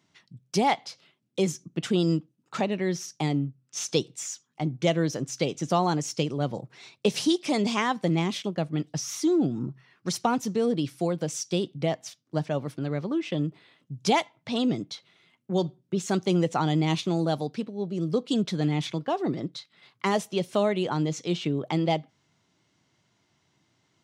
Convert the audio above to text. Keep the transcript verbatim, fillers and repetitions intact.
Debt is between creditors and states and debtors and states. It's all on a state level. If he can have the national government assume responsibility for the state debts left over from the revolution, debt payment will be something that's on a national level. People will be looking to the national government as the authority on this issue, and that